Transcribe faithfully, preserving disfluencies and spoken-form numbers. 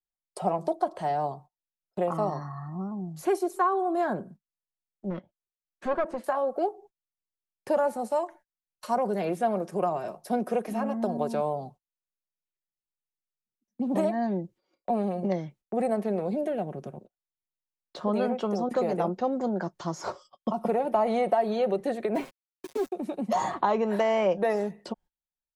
저랑 똑같아요. 그래서 아, 셋이 싸우면 네. 불같이 싸우고 돌아서서 바로 그냥 일상으로 돌아와요. 전 그렇게 살았던 음, 거죠. 근데 저는, 어, 네. 우리 남편이 너무 힘들다고 그러더라고요. 근데 저는 이럴 좀 때 어떻게 해야 성격이 돼요? 남편분 같아서. 아, 그래요? 나 이해, 나 이해 못 해주겠네. 아, 근데 네.